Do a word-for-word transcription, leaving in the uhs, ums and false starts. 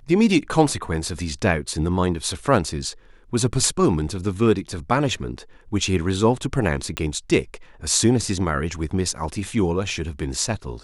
The immediate consequence of these doubts in the mind of Sir Francis was a postponement of the verdict of banishment which he had resolved to pronounce against Dick as soon as his marriage with Miss Altifiorla should have been settled.